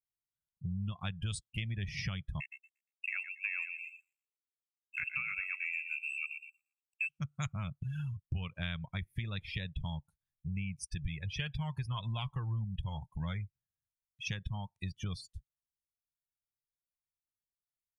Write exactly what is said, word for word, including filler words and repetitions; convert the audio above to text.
No, I just gave me the shite talk. But um, I feel like Shed Talk needs to be, and Shed Talk is not locker room talk, right? Shed Talk is just